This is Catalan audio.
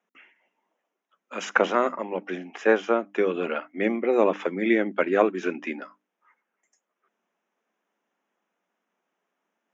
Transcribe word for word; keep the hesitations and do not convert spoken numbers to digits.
Es casà amb la princesa Teodora, membre de la família imperial bizantina.